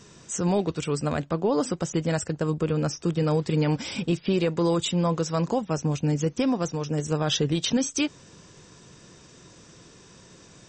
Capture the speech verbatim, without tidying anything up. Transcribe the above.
могут уже узнавать по голосу. Последний раз, когда вы были у нас в студии на утреннем эфире, было очень много звонков, возможно, из-за темы, возможно, из-за вашей личности.